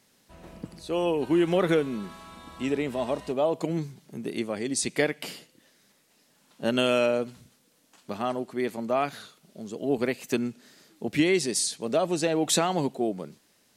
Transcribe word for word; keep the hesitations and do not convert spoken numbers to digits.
Zo, goedemorgen. Iedereen van harte welkom in de Evangelische Kerk. En uh, we gaan ook weer vandaag onze ogen richten op Jezus. Want daarvoor zijn we ook samengekomen.